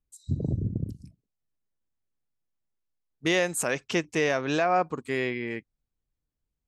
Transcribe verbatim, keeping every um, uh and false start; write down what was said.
Bien, ¿sabés qué te hablaba? Porque